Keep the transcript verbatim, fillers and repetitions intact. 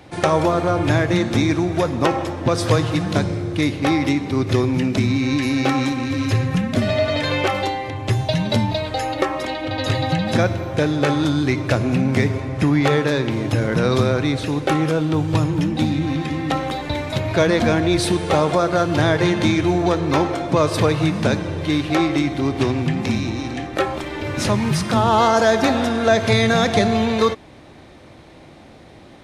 ಅವರ ನಡೆದಿರುವ ನೊಪ್ಪ ಸ್ವಹಿತಕ್ಕೆ ಹಿಡಿದುದೊಂದಿ ಕತ್ತಲಲ್ಲಿ ಕಂಗೆಟ್ಟು ಎಡವಿದಡವರಿಸುತ್ತಿರಲು ಮಂದಿ ಕಡೆಗಣಿಸುತ್ತವರ ನಡೆದಿರುವ ನೊಪ್ಪ ಸ್ವಹಿತಕ್ಕೆ ಹಿಡಿದುದೊಂದಿ ಸಂಸ್ಕಾರವಿಲ್ಲ ಹೆಣಕೆಂದು